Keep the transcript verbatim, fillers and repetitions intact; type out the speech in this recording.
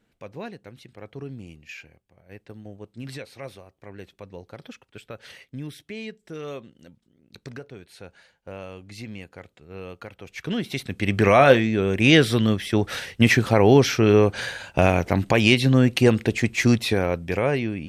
В подвале там температура меньше, поэтому вот нельзя сразу отправлять в подвал картошку, потому что не успеет подготовиться к зиме картошечка. Ну, естественно, перебираю ее, резаную всю, не очень хорошую, там, поеденную кем-то чуть-чуть, отбираю